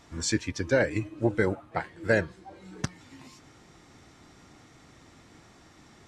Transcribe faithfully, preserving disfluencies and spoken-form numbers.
the city today were built back then.